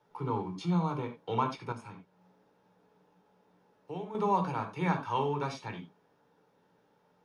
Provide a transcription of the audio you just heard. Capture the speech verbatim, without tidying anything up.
区の内側でお待ちください。ホームドアから手や顔を出したり、